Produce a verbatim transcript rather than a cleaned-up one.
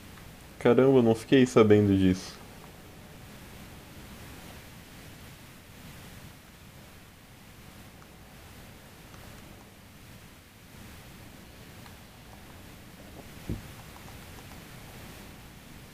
Caramba, não fiquei sabendo disso.